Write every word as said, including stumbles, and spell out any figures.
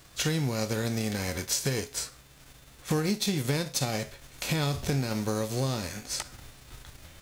Extreme weather in the United States. For each event type, count the number of lines.